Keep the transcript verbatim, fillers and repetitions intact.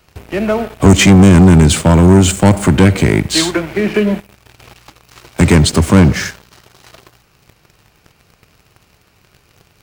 Ho Chi Minh and his followers fought for decades against the French.